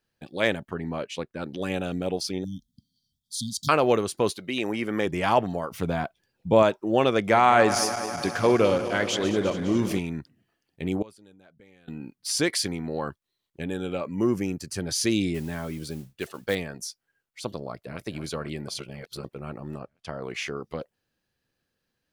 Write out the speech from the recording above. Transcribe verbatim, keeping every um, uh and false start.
Atlanta, pretty much like that Atlanta metal scene. So it's kind of what it was supposed to be, and we even made the album art for that. But one of the guys, Dakota, actually ended up moving, and he wasn't in that band Six anymore, and ended up moving to Tennessee, and now he was in different bands or something like that. I think he was already in the Certain or something. I'm not entirely sure, but